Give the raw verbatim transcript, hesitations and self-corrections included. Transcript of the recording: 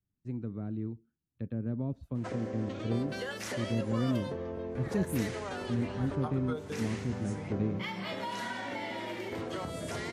the value that a RevOps function can bring to their revenue, especially in an uncertain market like today.